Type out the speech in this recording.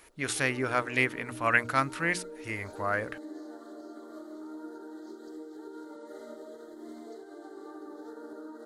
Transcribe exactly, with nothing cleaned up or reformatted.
You say you have lived in foreign countries? He inquired.